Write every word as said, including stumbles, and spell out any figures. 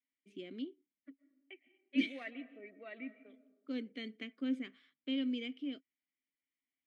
¿Sí a mí? Igualito, igualito. Con tanta cosa. Pero mira que